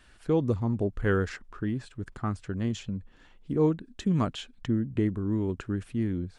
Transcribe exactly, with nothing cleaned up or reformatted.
filled the humble parish priest with consternation. He owed too much to de Bérulle to refuse.